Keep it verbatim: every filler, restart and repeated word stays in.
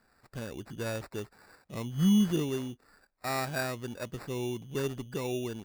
parent with you guys, because um, usually I have an episode ready to go and